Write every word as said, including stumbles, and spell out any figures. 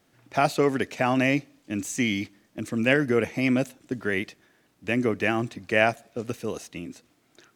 pass over to Calneh and see, and from there go to Hamath the Great, then go down to Gath of the Philistines.